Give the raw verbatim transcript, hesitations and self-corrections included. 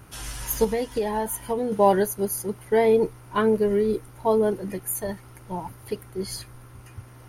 Slovakia has common borders with Ukraine, Hungary, Poland and Czechoslovakia.